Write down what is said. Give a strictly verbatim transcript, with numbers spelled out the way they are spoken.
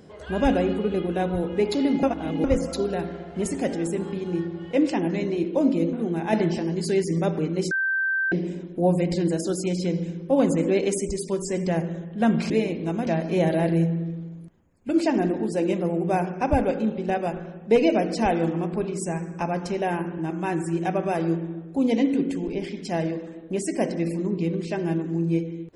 Ngabamba inkululeko labo becula ingwabo bezicula ngesikhathi besempini emhlanganweni ongenelunga alenhlanganiso yeZimbabwe National War Veterans Association owenzelwe eCity Sports Center lamhlwe ngamada eHarare. Lumhlangano uza ngemva kokuba abalwa impi laba beke batshaywa ngamapholisa abathela ngamanzi ababayo kunye nentuthu ehichayo ngesikhathi befuna ungena umhlangano munye